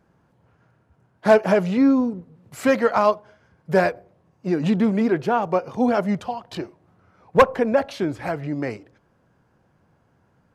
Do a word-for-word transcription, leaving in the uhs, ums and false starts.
Have, have you figured out that you know, you do need a job, but who have you talked to? What connections have you made?